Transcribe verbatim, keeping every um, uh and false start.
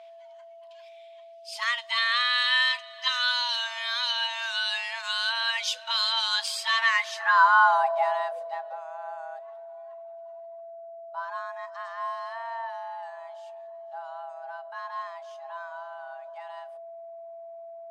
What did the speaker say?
سردر داشت با سرش را گرفته بود باران اشک دور و برش را